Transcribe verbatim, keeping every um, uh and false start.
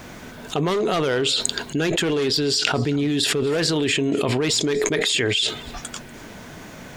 Among others, nitrilases have been used for the resolution of racemic mixtures.